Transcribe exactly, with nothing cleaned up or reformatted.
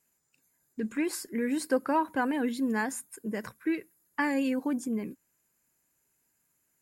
De plus, le juste au corps permet au gymnaste d'être plus aérodynamique.